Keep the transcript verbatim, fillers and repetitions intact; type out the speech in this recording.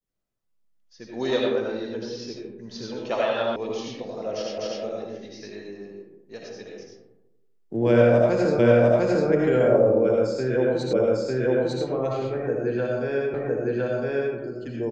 C'est oui, même si c'est une saison qui n'a rien à voir au-dessus entre la championne, Netflix et, et Astérix. Ouais, après, c'est vrai, après, c'est vrai que, euh, ouais, c'est, en plus, ouais, c'est, en plus, comme un machin, il a déjà fait, il a déjà fait, peut-être qu'il le